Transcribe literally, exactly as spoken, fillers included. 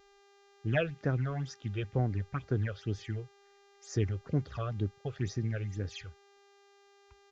L'alternance qui dépend des partenaires sociaux, c'est le contrat de professionnalisation.